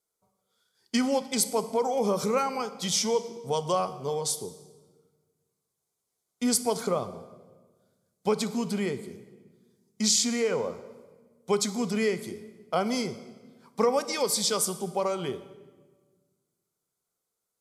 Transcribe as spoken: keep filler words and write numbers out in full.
И вот из-под порога храма течет вода на восток. Из-под храма потекут реки. Из чрева потекут реки. Аминь. Проводи вот сейчас эту параллель.